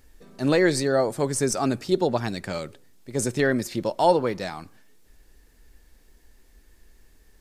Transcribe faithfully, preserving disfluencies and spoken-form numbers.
And Layer zero focuses on the people behind the code, because Ethereum is people all the way down.